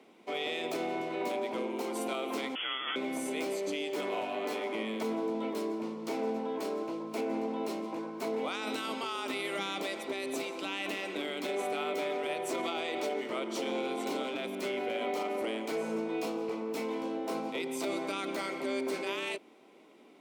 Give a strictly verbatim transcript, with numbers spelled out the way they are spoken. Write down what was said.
It's so dark and good tonight.